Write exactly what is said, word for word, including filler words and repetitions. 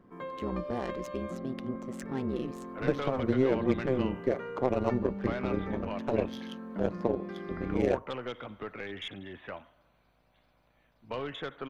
John Bird has been speaking to Sky News. This time of the year we do get quite a number of people who want to tell us their thoughts for the year.